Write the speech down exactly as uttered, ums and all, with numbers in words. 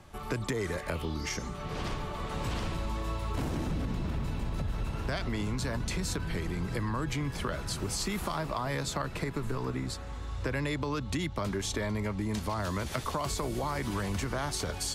the data evolution. That means anticipating emerging threats with C five I S R capabilities that enable a deep understanding of the environment across a wide range of assets.